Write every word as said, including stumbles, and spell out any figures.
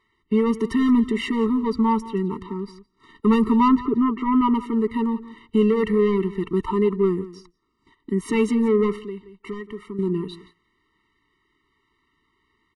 He was determined to show who was master in that house, and when Command could not draw Nonna from the kennel, he lured her out of it with honeyed words, and seizing her roughly, dragged her from the nursery.